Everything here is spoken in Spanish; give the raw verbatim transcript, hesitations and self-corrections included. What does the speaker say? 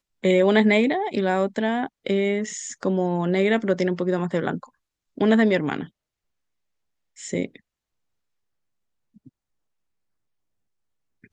Eh, una es negra y la otra es como negra, pero tiene un poquito más de blanco. Una es de mi hermana. Sí.